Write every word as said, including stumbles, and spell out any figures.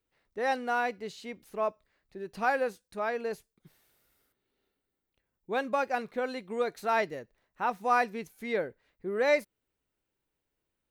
Day and night the ship throbbed to the tireless, tireless. When Buck and Curly grew excited, half wild with fear, he raised